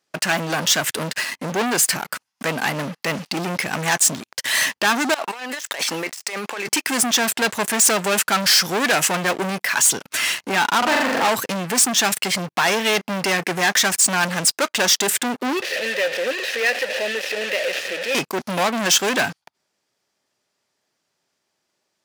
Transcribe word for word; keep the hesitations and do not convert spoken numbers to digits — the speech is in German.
Parteienlandschaft und im Bundestag, wenn einem denn die Linke am Herzen liegt. Darüber wollen wir sprechen mit dem Politikwissenschaftler Professor Wolfgang Schröder von der Uni Kassel. Er arbeitet auch in wissenschaftlichen Beiräten der gewerkschaftsnahen Hans-Böckler-Stiftung und in der Grundwertekommission der S P D. Guten Morgen, Herr Schröder.